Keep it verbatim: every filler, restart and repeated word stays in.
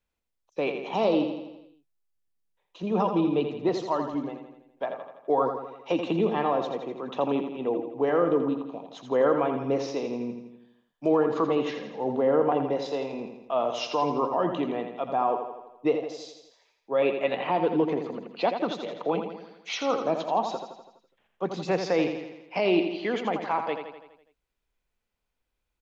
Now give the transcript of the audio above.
say, hey, can you help me make this argument better? Or, hey, can you analyze my paper and tell me, you know, where are the weak points? Where am I missing more information? Or where am I missing a stronger argument about this, right? And have it looking from an objective standpoint, sure, that's awesome. But to just say, hey, here's my topic,